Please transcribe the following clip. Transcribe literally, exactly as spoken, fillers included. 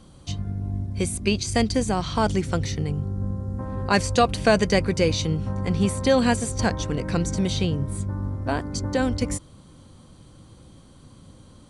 His speech centers are hardly functioning. I've stopped further degradation, and he still has his touch when it comes to machines. But don't expect...